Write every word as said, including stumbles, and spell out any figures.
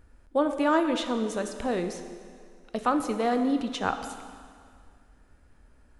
One of the Irish hums, I suppose. I fancy they are needy chaps.